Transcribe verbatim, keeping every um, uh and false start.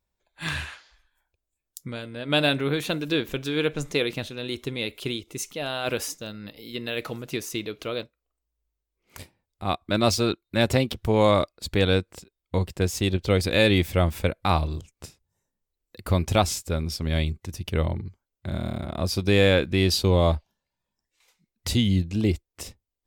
Men, men Andrew, hur kände du? För du representerar kanske den lite mer kritiska rösten när det kommer till just sidouppdragen. Ja, men alltså när jag tänker på spelet och dess sidouppdrag så är det ju framför allt kontrasten som jag inte tycker om. Uh, alltså det, det är så tydligt